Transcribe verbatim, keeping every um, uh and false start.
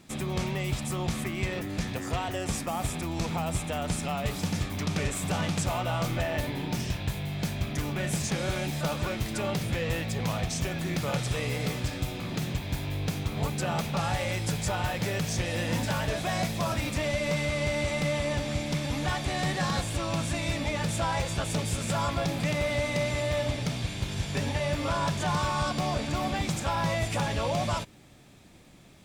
Du nicht so viel, doch alles, was du hast, das reicht. Du bist ein toller Mensch. Du bist schön, verrückt und wild, immer ein Stück überdreht und dabei total gechillt. Eine Welt voll Ideen. Danke, dass du sie mir zeigst, lass uns zusammengehen. Bin immer da, wo du mich treibst, keine Oberfläche.